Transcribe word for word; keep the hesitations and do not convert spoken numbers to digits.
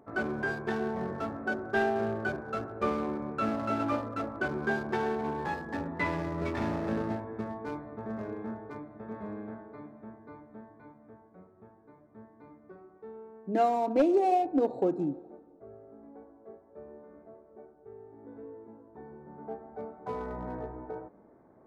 نامه نخودی.